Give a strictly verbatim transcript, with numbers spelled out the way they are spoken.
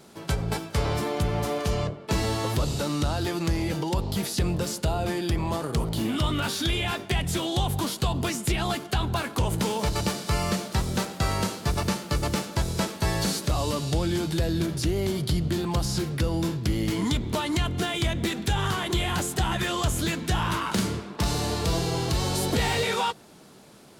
Водоналивные блоки всем доставили мороки, но нашли опять уловку, чтобы сделать там парковку. Стала болью для людей гибель массы голубей. Непонятная беда не оставила следа.